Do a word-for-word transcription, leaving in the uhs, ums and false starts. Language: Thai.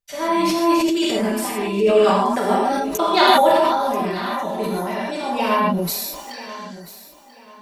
ใช่ใช่ที่มีแต่น้ำใสอย่างเดียวเนาะแต่ว่าต้มยำเขาก็ทำอร่อยนะของติ๋วน้อยอะพี่ลองยำ